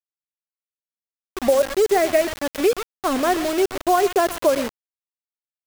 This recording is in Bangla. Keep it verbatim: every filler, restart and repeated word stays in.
বদ্ধ জায়গায় থাকলে আমার মনে ভয় কাজ করে।